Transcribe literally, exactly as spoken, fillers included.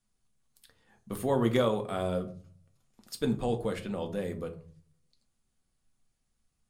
Before we go, uh, it's been the poll question all day, but